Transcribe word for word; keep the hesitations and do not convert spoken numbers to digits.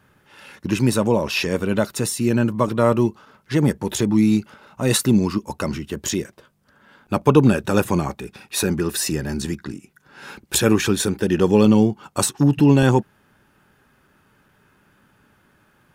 Když mi zavolal šéf redakce C N N v Bagdádu, že mě potřebují a jestli můžu okamžitě přijet. Na podobné telefonáty jsem byl v C N N zvyklý. Přerušil jsem tedy dovolenou a z útulného